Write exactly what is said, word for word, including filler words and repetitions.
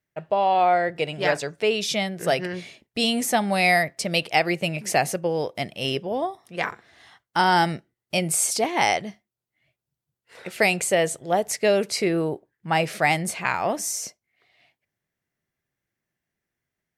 a bar, getting yeah. reservations, mm-hmm. like being somewhere to make everything accessible and able. Yeah. Um. Instead, Frank says, let's go to my friend's house.